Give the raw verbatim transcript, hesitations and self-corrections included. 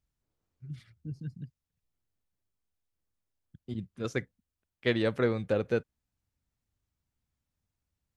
Y entonces quería preguntarte